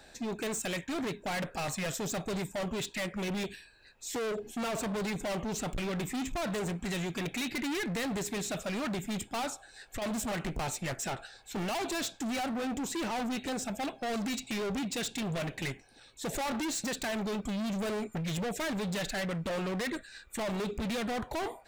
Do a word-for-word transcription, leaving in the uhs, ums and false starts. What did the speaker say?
you can select your required path here. So suppose if you want to stack maybe, so now suppose if you want to shuffle your diffuse path, then simply just you can click it here, then this will shuffle your diffuse path from this multipass E X R. So now just we are going to see how we can shuffle all these A O B just in one click. So for this, just I am going to use one Gizmo file which just I have downloaded from Nukepedia dot com.